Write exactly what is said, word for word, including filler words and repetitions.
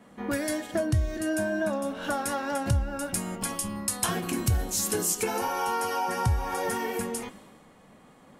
with a little aloha. I can touch the sky